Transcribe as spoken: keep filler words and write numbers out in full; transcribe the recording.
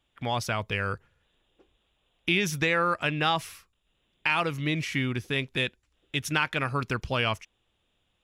Moss out there. Is there enough out of Minshew to think that it's not going to hurt their playoff?